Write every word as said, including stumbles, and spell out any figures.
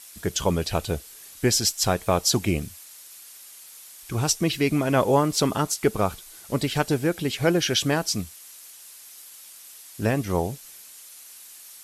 getrommelt hatte, bis es Zeit war zu gehen. »Du hast mich wegen meiner Ohren zum Arzt gebracht, und ich hatte wirklich höllische Schmerzen.« »Landro,